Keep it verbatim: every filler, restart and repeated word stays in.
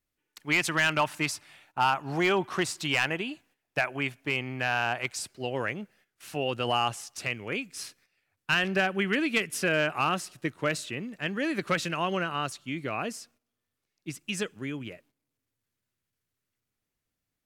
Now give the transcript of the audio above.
We get to round off this uh, real Christianity that we've been uh, exploring for the last ten weeks. And uh, we really get to ask the question, and really the question I want to ask you guys is, is it real yet?